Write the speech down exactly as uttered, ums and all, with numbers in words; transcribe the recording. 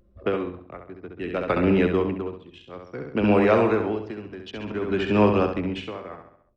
apel ar trebui să fie gata în iunie două mii douăzeci și șase, Memorialul Revoluției în decembrie optzeci și nouă de la Timișoara